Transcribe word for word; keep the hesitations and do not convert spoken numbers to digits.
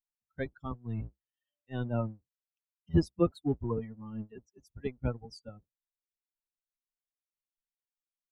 Craig Conley, and um, his books will blow your mind. It's it's pretty incredible stuff.